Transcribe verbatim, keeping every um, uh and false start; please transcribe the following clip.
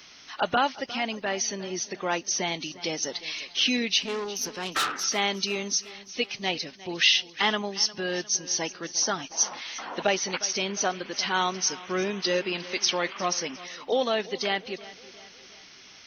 Above the Canning Basin is the Great Sandy Desert, huge hills of ancient sand dunes, thick native bush, animals, birds and sacred sites. The basin extends under the towns of Broome, Derby and Fitzroy Crossing, all over the Dampier